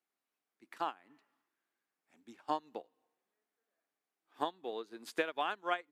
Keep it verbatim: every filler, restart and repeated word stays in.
Be kind and be humble. Humble is instead of I'm right